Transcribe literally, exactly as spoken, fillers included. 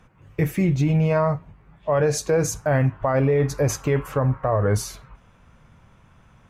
Iphigenia, Orestes and Pylades escaped from Tauris.